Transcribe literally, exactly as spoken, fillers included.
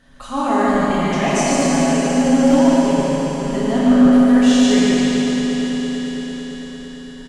Car and address tonight in Philadelphia with the number of First Street.